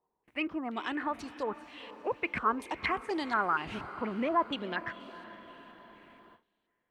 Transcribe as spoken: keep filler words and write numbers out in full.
thinking them unhealthy thoughts, it becomes a pattern in our life. このネガティブな